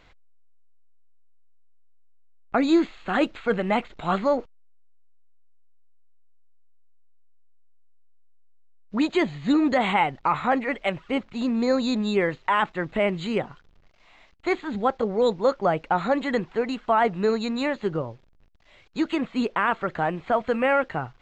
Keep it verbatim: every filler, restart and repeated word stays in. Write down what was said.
Are you psyched for the next puzzle? We just zoomed ahead one hundred fifty million years after Pangea. This is what the world looked like one hundred thirty-five million years ago. You can see Africa and South America,